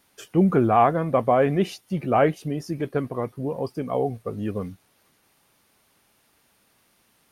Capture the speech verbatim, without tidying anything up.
Dunkel lagern, dabei nicht die gleichmäßige Temperatur aus den Augen verlieren.